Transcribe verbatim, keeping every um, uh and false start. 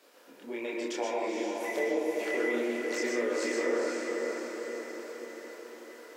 We need to try four three zero zero.